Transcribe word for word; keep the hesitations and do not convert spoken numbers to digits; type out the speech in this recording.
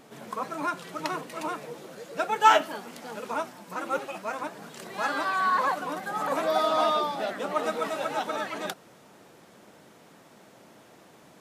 Baper mah, baper mah, baper mah. Jabardast. Chal bahan, bahar bahar, bahar bahar, bahar bahar, baper mah. Jabardast, jabardast, jabardast.